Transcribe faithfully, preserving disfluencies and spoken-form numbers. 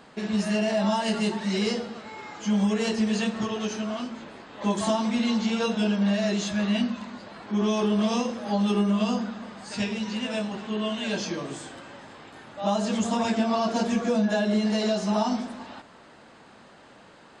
Bizlere emanet ettiği Cumhuriyetimizin kuruluşunun doksan birinci yıl dönümüne erişmenin gururunu, onurunu, sevincini ve mutluluğunu yaşıyoruz. Gazi Mustafa Kemal Atatürk önderliğinde yazılan